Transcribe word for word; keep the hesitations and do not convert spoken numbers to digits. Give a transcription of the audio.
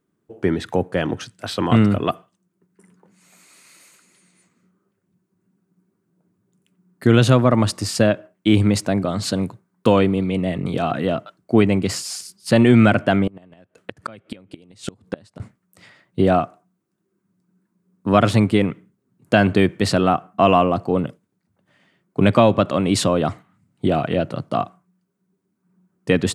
oppimiskokemukset tässä matkalla? Mm. Kyllä se on varmasti se ihmisten kanssa niin kuin toimiminen ja, ja kuitenkin sen ymmärtäminen, että, että kaikki on kiinni suhteesta. Ja varsinkin tämän tyyppisellä alalla, kun, kun ne kaupat on isoja ja, ja tota, tietysti